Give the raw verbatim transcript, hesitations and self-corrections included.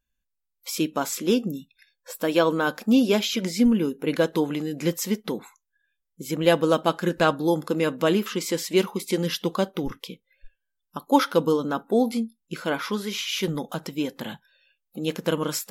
Всей последней стоял на окне ящик с землей, приготовленный для цветов. Земля была покрыта обломками обвалившейся сверху стены штукатурки. Окошко было на полдень и хорошо защищено от ветра. В некотором расстоянии